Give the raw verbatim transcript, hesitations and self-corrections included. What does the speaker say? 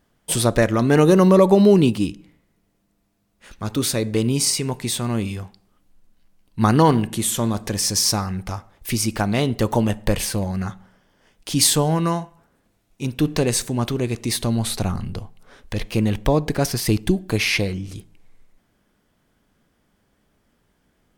posso saperlo a meno che non me lo comunichi. Ma tu sai benissimo chi sono io, ma non chi sono a trecentosessanta, fisicamente o come persona, chi sono in tutte le sfumature che ti sto mostrando, perché nel podcast sei tu che scegli.